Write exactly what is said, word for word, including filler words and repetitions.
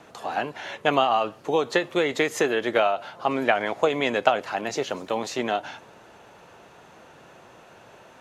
团。那么啊，不过这对这次的这个他们两人会面的，到底谈了些什么东西呢？